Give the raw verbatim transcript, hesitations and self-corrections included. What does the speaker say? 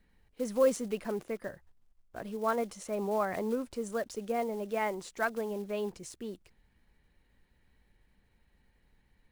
His voice had become thicker, but he wanted to say more and moved his lips again and again, struggling in vain to speak.